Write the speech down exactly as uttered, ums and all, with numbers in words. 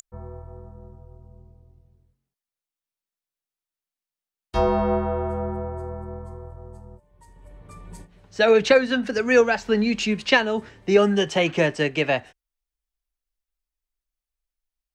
So we've chosen for the Real Wrestling YouTube channel, The Undertaker, to give a